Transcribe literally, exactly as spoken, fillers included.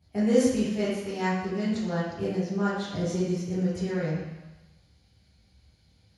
And this befits the active intellect inasmuch as it is immaterial.